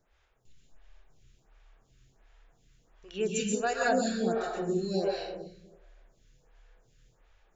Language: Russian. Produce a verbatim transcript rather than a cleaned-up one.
Я тебе говорю одно, а другое.